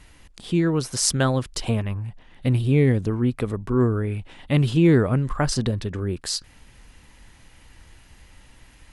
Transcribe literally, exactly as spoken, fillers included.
Here was the smell of tanning, and here the reek of a brewery, and here unprecedented reeks.